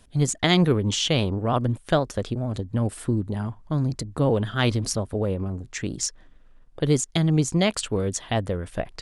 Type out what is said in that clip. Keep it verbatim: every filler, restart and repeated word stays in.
In his anger and shame, Robin felt that he wanted no food now, only to go and hide himself away among the trees. But his enemy's next words had their effect.